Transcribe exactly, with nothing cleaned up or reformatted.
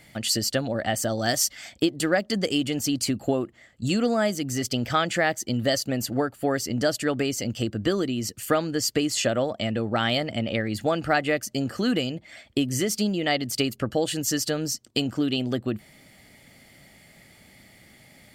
Launch System, or S L S, it directed the agency to, quote, utilize existing contracts, investments, workforce, industrial base, and capabilities from the Space Shuttle and Orion and Ares one projects, including existing United States propulsion systems, including liquid